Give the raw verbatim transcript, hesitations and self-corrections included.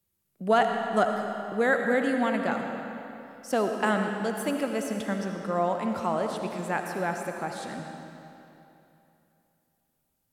What, look, where, where do you want to go? So um, let's think of this in terms of a girl in college, because that's who asked the question.